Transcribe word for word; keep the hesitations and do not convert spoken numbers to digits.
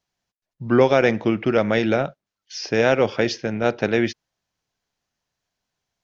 Blogaren kultura maila zeharo jaisten da telebistan.